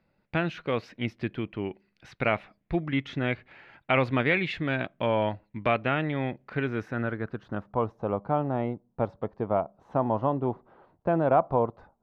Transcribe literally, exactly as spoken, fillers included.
Pęszko z Instytutu Spraw Publicznych, a rozmawialiśmy o badaniu kryzys energetyczny w Polsce lokalnej, perspektywa samorządów. Ten raport